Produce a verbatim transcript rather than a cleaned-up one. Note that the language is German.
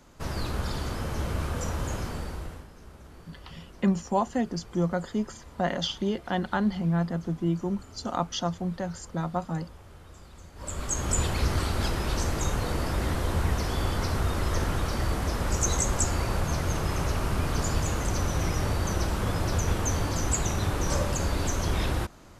Im Vorfeld des Bürgerkriegs war Hergé ein Anhänger der Bewegung zur Abschaffung der Sklaverei.